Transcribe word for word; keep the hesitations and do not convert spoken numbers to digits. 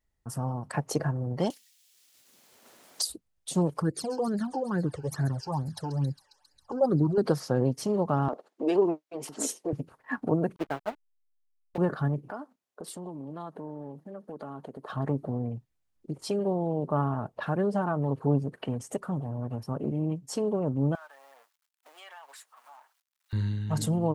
그래서 같이 갔는데 중 그 친구는 한국말도 되게 잘해서 저는 한 번도 못 느꼈어요. 이 친구가 외국인인지 못 느끼다가 거기 가니까 그 중국 문화도 생각보다 되게 다르고 이 친구가 다른 사람으로 보이게 시작한 거예요. 그래서 이 친구의 문화를 이해를 하고 싶어서 아, 음. 중국어를